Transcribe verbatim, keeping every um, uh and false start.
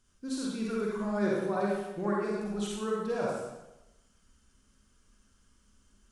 This is neither the cry of life nor yet the whisper of death.